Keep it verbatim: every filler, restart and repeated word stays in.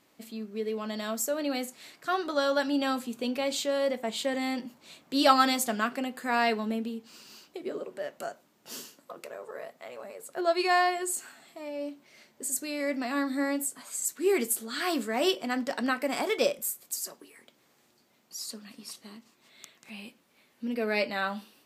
if you really want to know. So anyways, comment below, let me know if you think I should, if I shouldn't. Be honest, I'm not gonna cry. Well, maybe, maybe a little bit, but I'll get over it. Anyways, I love you guys. Hey, this is weird. My arm hurts. This is weird. It's live, right? And I'm, I'm not gonna edit it. It's, it's so weird. So not used to that. All right, I'm gonna go right now.